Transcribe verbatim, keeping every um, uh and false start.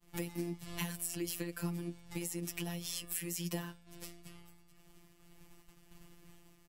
Bitten, herzlich willkommen, wir sind gleich für Sie da.